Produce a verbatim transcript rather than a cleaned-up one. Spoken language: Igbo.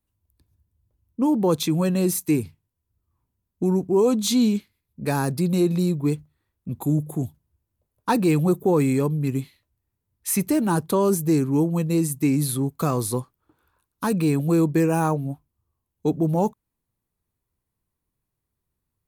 N'ụbọchị Wenesde, urukpu ojii ga-adị n'eluigwe nke ukwuu, a ga-enwekwa ọyịyọ mmiri. Site na Tọzde ruo Wenesde izu ụka ọzọ, a ga-enwe obere anwụ, okpomọkụ